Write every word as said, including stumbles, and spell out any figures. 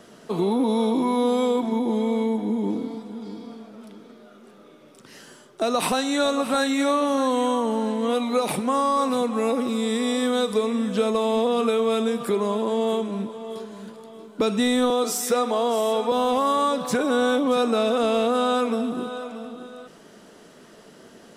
الحي القيوم الرحمن الرحيم ذو الجلال والإكرام بديع السماوات والأرض